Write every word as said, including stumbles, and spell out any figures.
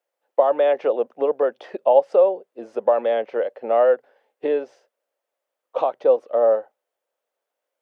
bar manager at Little Bird also is the bar manager at Canard. His cocktails are